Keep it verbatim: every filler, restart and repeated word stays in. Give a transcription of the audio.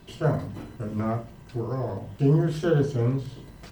some, but not for all. Senior citizens